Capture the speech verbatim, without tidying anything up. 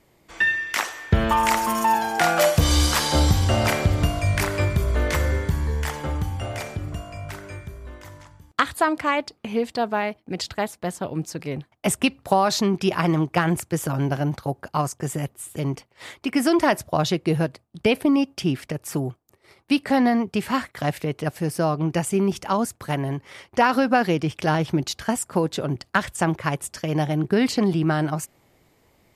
Achtsamkeit hilft dabei, mit Stress besser umzugehen. Es gibt Branchen, die einem ganz besonderen Druck ausgesetzt sind. Die Gesundheitsbranche gehört definitiv dazu. Wie können die Fachkräfte dafür sorgen, dass sie nicht ausbrennen? Darüber rede ich gleich mit Stresscoach und Achtsamkeitstrainerin Gülşen Liman aus